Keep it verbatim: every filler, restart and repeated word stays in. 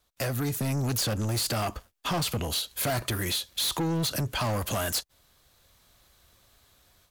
everything would suddenly stop. Hospitals, factories, schools, and power plants.